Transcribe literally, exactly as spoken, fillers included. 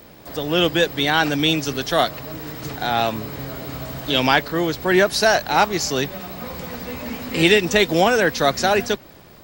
It's a little bit beyond the means of the truck. Um, you know, my crew was pretty upset, obviously. He didn't take one of their trucks out. He took